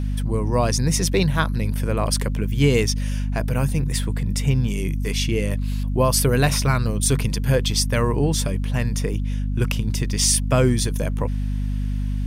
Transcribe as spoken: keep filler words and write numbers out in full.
will rise, and this has been happening for the last couple of years, uh, but I think this will continue this year. Whilst there are less landlords looking to purchase, there are also plenty looking to dispose of their property.